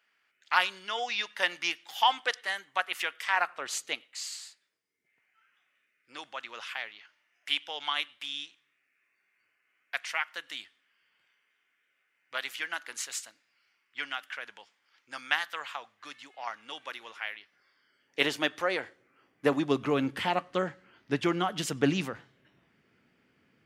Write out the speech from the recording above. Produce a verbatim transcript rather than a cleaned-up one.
I know you can be competent, but if your character stinks, nobody will hire you. People might be attracted to you. But if you're not consistent, you're not credible. No matter how good you are, nobody will hire you. It is my prayer that we will grow in character, that you're not just a believer,